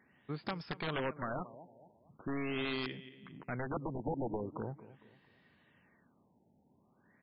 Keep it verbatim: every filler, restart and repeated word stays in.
זה סתם סקר לראות מה היה, כי אני עובד בניגוד לבולקו.